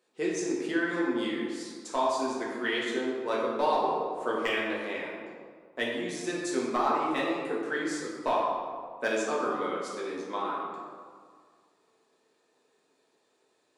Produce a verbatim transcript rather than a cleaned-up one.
His imperial muse tosses the creation like a bauble from hand to hand, and uses it to embody any caprice of thought that is uppermost in his mind.